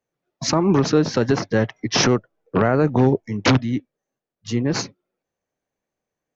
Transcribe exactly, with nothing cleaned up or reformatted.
Some research suggests that it should rather go into the genus "Apocynaetus".